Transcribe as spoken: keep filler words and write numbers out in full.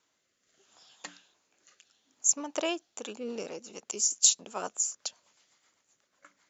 смотреть триллеры две тысячи двадцать